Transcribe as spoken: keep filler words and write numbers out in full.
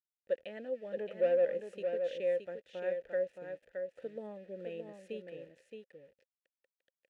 But Anna wondered whether a secret shared by five persons could long remain a secret.